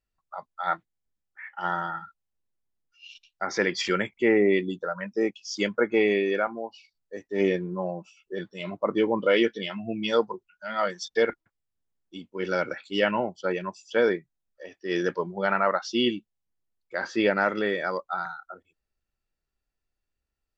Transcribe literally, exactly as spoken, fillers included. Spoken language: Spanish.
a, a, a- a selecciones que literalmente que siempre que éramos, este, nos, eh, teníamos partido contra ellos, teníamos un miedo porque nos iban a vencer y pues la verdad es que ya no, o sea, ya no sucede. Este, le podemos ganar a Brasil, casi ganarle a, a- a